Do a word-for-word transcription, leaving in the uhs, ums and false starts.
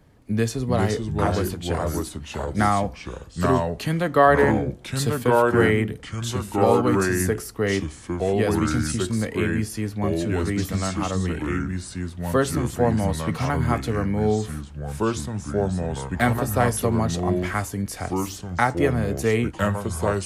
This is what, this I, is what I, would suggest. I would suggest. Now, suggest. now kindergarten now, to fifth grade, to all the way to sixth grade, yes, we can teach them the A B Cs, one, two, threes, and learn how to read. First and foremost, we kind of have to remove, first and foremost, emphasize so much on passing tests. At the end of the day, emphasize